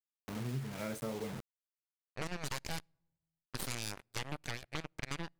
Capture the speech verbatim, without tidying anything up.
No sé si en general ha estado bueno.